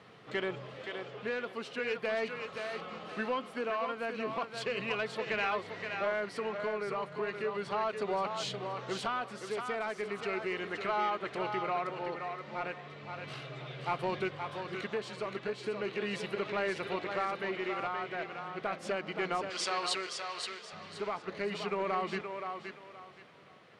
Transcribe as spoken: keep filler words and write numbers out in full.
Getting, getting, we had a frustrated day. We wanted it on, and then you watch it and you're like, fucking hell. Um, someone called it off quick. It was hard to watch. It was hard to sit. I didn't enjoy being in the crowd. I thought they were horrible. And it, I thought that the conditions on the pitch didn't make it easy for the players. I thought the crowd made it even harder. But that said, they didn't help themselves. Some application all around it.